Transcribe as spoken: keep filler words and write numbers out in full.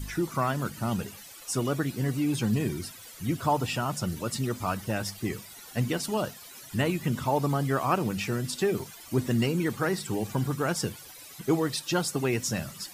true crime or comedy, celebrity interviews or news, you call the shots on what's in your podcast queue. And guess what? Now you can call them on your auto insurance too with the Name Your Price tool from Progressive. It works just the way it sounds.